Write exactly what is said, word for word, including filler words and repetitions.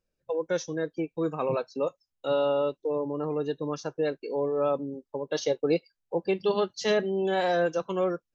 খবরটা শুনে আর কি খুবই ভালো লাগছিল। আহ, তো মনে হলো যে তোমার সাথে আর কি ওর উম, খবরটা শেয়ার করি। ও কিন্তু হচ্ছে উম, আহ, যখন ওর